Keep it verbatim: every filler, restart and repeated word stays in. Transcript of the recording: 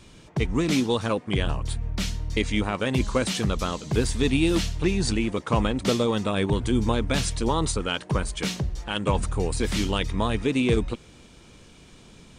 It really will help me out. If you have any question about this video, please leave a comment below and I will do my best to answer that question. And of course, if you like my video,